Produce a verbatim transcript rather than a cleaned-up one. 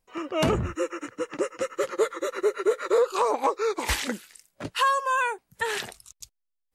Homer!